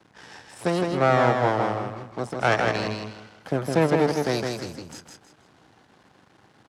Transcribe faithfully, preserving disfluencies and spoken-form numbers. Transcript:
Saint Malmon was Irony, conservative safe seats.